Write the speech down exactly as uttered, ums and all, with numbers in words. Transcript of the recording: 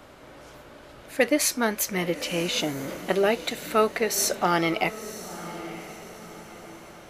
For this month's meditation, I'd like to focus on an